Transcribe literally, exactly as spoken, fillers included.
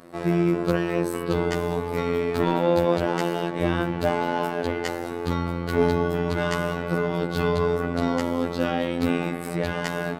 di presto che ora di andare, un altro giorno già inizia